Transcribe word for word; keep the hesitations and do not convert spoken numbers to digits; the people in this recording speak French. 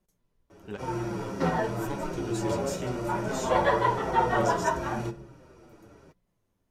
La forte de ses anciennes traditions résiste.